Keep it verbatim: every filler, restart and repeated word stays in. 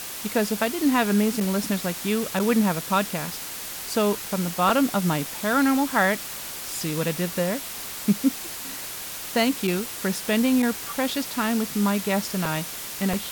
Because if I didn't have amazing listeners like you, I wouldn't have a podcast. So from the bottom of my paranormal heart, see what I did there? Thank you for spending your precious time with my guest and I, and a